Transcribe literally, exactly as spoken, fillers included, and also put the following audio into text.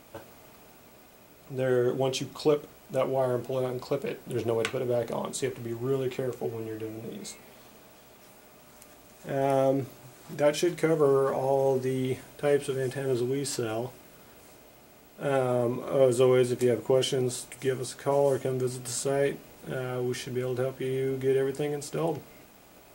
there, once you clip that wire and pull it out and clip it, there's no way to put it back on. So you have to be really careful when you're doing these. Um, that should cover all the types of antennas we sell. Um, as always, if you have questions, give us a call or come visit the site. Uh, we should be able to help you get everything installed.